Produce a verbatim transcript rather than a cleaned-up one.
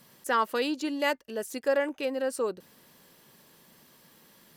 चांफई जिल्ल्यांत लसीकरण केंद्र सोद